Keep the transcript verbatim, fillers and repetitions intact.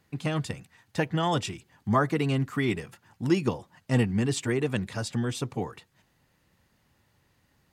accounting, technology, marketing and creative, legal, and administrative and customer support.